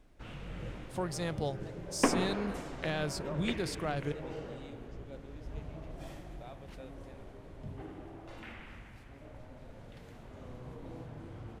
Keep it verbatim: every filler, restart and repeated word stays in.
For example, sin, as we describe it,